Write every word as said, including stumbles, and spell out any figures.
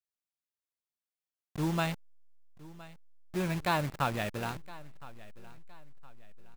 รู้ไหมรู้ไหมเรื่องนั้นกลายเป็นข่าวใหญ่ไปแล้วกลายเป็นข่าวใหญ่ไปแล้วกลายเป็นข่าวใหญ่ไปแล้ว